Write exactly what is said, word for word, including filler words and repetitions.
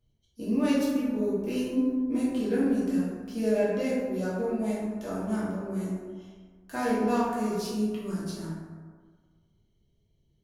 I ngwec i bor piny me kilomita pyeradek wiya abongwen to nyo abongwen ka ilok ki ici tung acam.